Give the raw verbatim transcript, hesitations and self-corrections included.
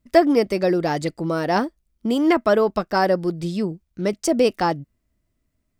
ಕೃತಜ್ಞತೆಗಳು ರಾಜಕುಮಾರಾ, ನಿನ್ನ ಪರೋಪಕಾರ ಬುದ್ಧಿಯು ಮೆಚ್ಚಬೇಕಾದ್ದು.